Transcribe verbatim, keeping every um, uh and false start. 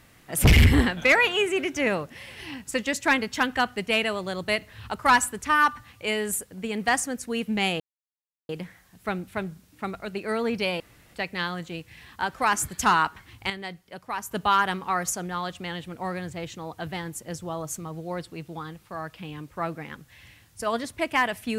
Very easy to do. So just trying to chunk up the data a little bit. Across the top is the investments we've made from, from, from the early days of technology across the top. And uh, across the bottom are some knowledge management organizational events as well as some awards we've won for our K M program. So I'll just pick out a few